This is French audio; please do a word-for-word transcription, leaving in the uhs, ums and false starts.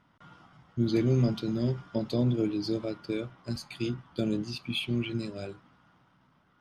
Nous allons maintenant entendre les orateurs inscrits dans la discussion générale.